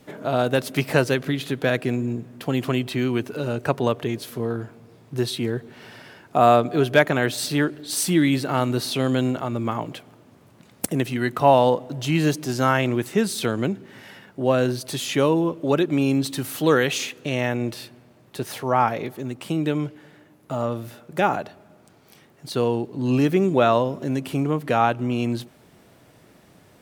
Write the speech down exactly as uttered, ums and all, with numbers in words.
Uh, that's because I preached it back in twenty twenty-two with a couple updates for this year. Um, it was back in our ser- series on the Sermon on the Mount. And if you recall, Jesus' design with his sermon was to show what it means to flourish and to thrive in the kingdom of God. And so living well in the kingdom of God means